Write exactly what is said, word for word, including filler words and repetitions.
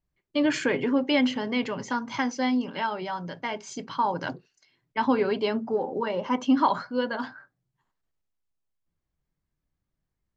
那个水就会变成那种像碳酸饮料一样的带气泡的，然后有一点果味，还挺好喝的。